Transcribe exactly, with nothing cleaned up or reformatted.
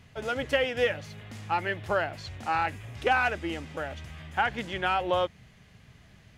Let me tell you this, I'm impressed. I gotta be impressed. How could you not love